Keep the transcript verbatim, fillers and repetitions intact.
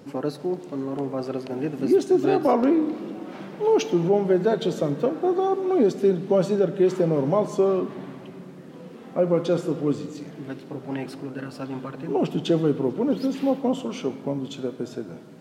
Florescu, până la urmă v-ați răzgândit? Este treaba lui, nu știu, vom vedea ce se întâmplă, dar nu este, consider că este normal să aibă această poziție. Veți propune excluderea sa din partid? Nu știu ce voi propune, trebuie să mă consult și eu cu conducerea P S D.